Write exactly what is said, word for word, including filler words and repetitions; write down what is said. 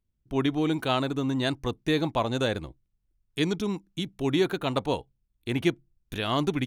പൊടി പോലും കാണരുതെന്ന് ഞാൻ പ്രത്യേകം പറഞ്ഞതായിരുന്നു, എന്നിട്ടും ഈ പൊടിയൊക്കെ കണ്ടപ്പോ എനിക്ക് പ്രാന്ത് പിടി